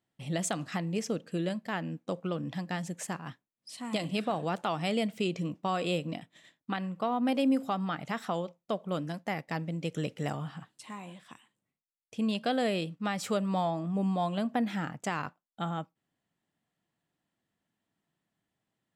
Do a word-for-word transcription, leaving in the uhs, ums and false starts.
และสำคัญที่สุดคือเรื่องการตกหล่นทางการศึกษาอย่างที่บอกว่าต่อให้เรียนฟรีถึงป.เอกเนี่ยมันก็ไม่ได้มีความหมายถ้าเขาตกหล่นตั้งแต่การเป็นเด็กเล็กแล้วค่ะใช่ค่ะทีนี้ก็เลยมาชวนมองมุมมองเรื่องปัญหาจากเอ่อ